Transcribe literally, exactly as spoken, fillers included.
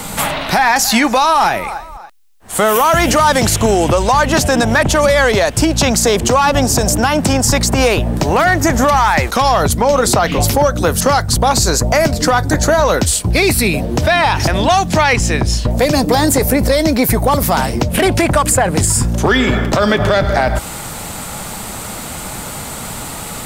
Pass you by. Ferrari Driving School, the largest in the metro area, teaching safe driving since nineteen sixty-eight. Learn to drive cars, motorcycles, forklifts, trucks, buses, and tractor-trailers. Easy, fast, and low prices. Payment plans and free training if you qualify. Free pickup service. Free permit prep at